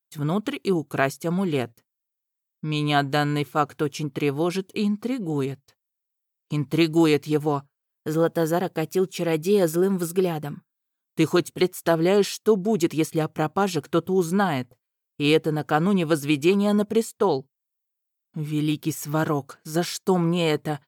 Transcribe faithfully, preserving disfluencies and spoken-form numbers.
внутрь и украсть амулет. Меня данный факт очень тревожит и интригует. Интригует его. Златозар окатил чародея злым взглядом. Ты хоть представляешь, что будет, если о пропаже кто-то узнает? И это накануне возведения на престол. Великий Сварог, за что мне это?